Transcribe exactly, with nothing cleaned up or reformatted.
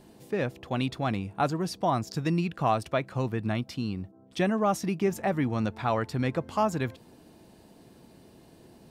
fifth, twenty twenty, as a response to the need caused by COVID nineteen. Generosity gives everyone the power to make a positive